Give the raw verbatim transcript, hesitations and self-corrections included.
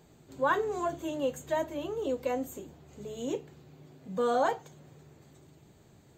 One more thing, extra thing you can see. Leaf, bird,